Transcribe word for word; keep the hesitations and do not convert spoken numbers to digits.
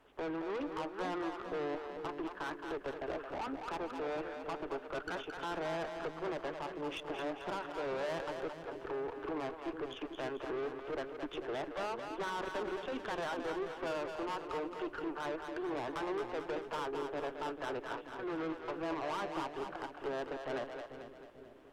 Lui avem o aplicație de telefon care se poate descărca și care propune de fapt niște trasee atât pentru drumeții cât și pentru ture cu bicicletă, iar pentru cei care ar dori să cunoască un pic mai bine anumite detalii interesante ale castelului, avem o altă aplicație de telefon.